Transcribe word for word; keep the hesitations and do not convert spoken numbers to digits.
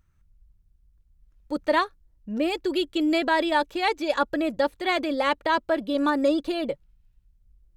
पुत्तरा, में तुगी किन्ने बारी आखेआ ऐ जे अपने दफतरै दे लैपटाप पर गेमां नेईं खेढ?